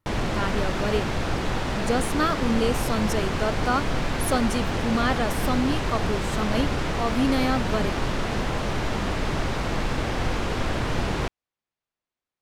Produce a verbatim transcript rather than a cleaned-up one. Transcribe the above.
कार्य गरे, जसमा उनले सञ्जय दत्त, सञ्जीव कुमार र सम्मी कपुरसँगै अभिनय गरे।